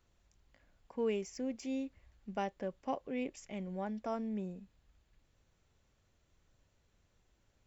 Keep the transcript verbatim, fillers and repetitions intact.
Kuih Suji Butter Pork Ribs and Wonton Mee